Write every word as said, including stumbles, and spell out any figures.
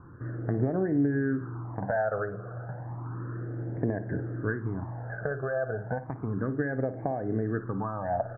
I'm going to remove the battery connector right here. Just going to grab it as best I can. Don't grab it up high. You may rip the wire out.